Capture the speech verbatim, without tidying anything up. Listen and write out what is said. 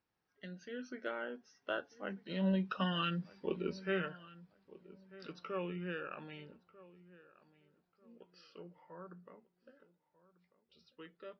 And seriously, guys, that's like the only con for this hair. It's curly hair. I mean, what's so hard about that? Just wake up